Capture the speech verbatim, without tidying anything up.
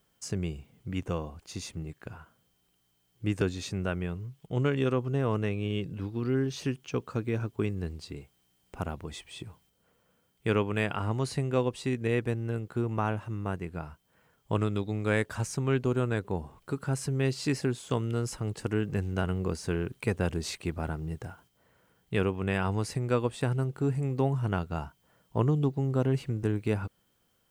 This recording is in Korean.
말씀이 믿어지십니까? 믿어지신다면 오늘 여러분의 언행이 누구를 실족하게 하고 있는지 바라보십시오. 여러분의 아무 생각 없이 내뱉는 그 말 한마디가 어느 누군가의 가슴을 도려내고 그 가슴에 씻을 수 없는 상처를 낸다는 것을 깨달으시기 바랍니다. 여러분의 아무 생각 없이 하는 그 행동 하나가 어느 누군가를 힘들게 하고